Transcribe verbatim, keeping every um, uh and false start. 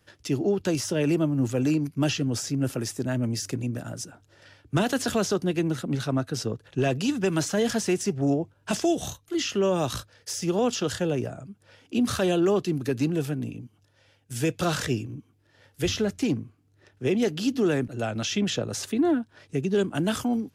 תראו את הישראלים המנובלים, מה שהם עושים לפלסטינאים המסכנים בעזה. מה אתה צריך לעשות נגד מלחמה כזאת? להגיב במסע יחסי ציבור הפוך, לשלוח סירות של חיל הים, עם חיילות עם בגדים לבנים, ופרחים, ושלטים. והם יגידו להם, לאנשים שעל הספינה, יגידו להם, אנחנו